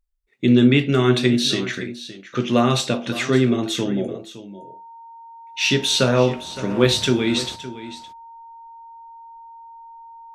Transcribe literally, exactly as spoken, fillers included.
in the mid-nineteenth century could last up to three months or more. Ships sailed from west to east,